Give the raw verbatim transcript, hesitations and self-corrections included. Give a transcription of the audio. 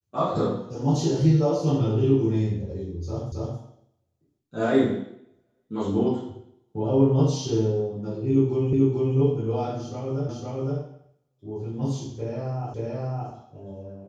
اكتر. الماتش الاخير ده اصلا لغيله جونين تقريبا، صح صح. آه ايوه، مظبوط. واول ماتش آه، ملغي له الجون له اللي هو قعد يشرحه ده يشرحه ده. وفي الماتش بتاع بتاع